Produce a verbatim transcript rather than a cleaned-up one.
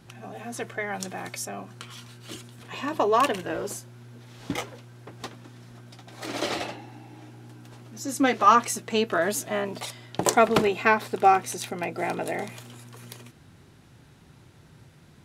Well, it has a prayer on the back, so I have a lot of those. This is my box of papers, and probably half the box is from my grandmother.